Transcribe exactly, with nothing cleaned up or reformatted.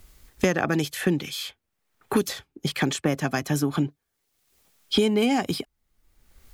werde aber nicht fündig. Gut, ich kann später weitersuchen. Je näher ich